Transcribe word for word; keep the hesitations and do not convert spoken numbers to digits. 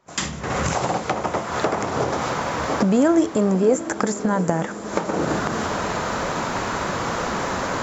белый инвест краснодар